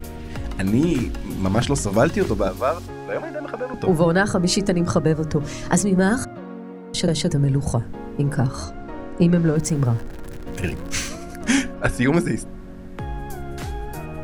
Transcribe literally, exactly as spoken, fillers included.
אני ממש לא סבלתי אותו בעבר, והיום אני די מחבב אותו. ובעונה החמישית אני מחבב אותו. אז ממך שרשת המלוכה, אם כך, אם הם לא יוצאים רע. תראי, הסיום הזה